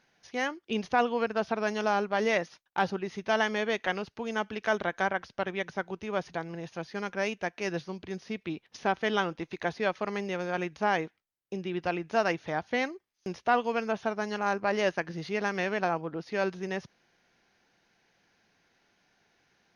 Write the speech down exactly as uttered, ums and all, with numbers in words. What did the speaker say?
Instar el govern de Cerdanyola del Vallès a sol·licitar a l'A M B que no es puguin aplicar els recàrrecs per via executiva si l'administració no acredita que des d'un principi s'ha fet la notificació de forma individualitzada i fefaent. Instar el govern de Cerdanyola del Vallès a exigir a l'A M B la devolució dels diners